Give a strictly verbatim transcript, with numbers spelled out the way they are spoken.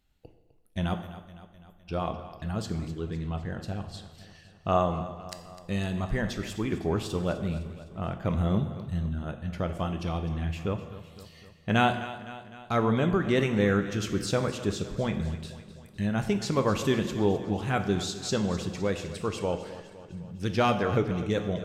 and up, job, and I was going to be living in my parents' house. Um, and my parents were sweet, of course, to let me uh, come home and uh, and try to find a job in Nashville. And I I remember getting there just with so much disappointment. And I think some of our students will will have those similar situations. First of all, the job they're hoping to get won't